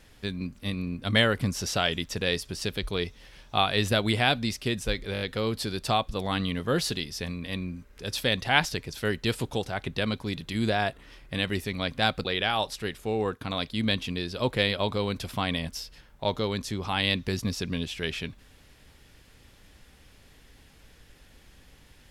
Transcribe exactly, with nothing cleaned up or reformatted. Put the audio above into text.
in, in American society today specifically, uh, is that we have these kids that, that go to the top of the line universities, and, and that's fantastic. It's very difficult academically to do that and everything like that, but laid out straightforward, kind of like you mentioned, is, okay, I'll go into finance. I'll go into high-end business administration.